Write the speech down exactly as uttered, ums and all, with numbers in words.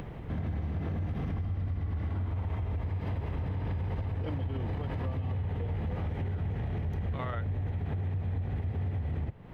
Then we'll do a quick run off the bend right here. All right.